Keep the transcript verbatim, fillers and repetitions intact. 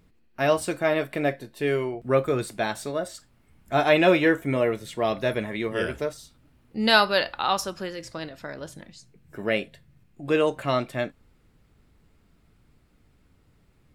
I also kind of connected to Roko's Basilisk. Uh, I know you're familiar with this, Rob. Devin, have you heard yeah. of this? No, but also please explain it for our listeners. Great. Little content.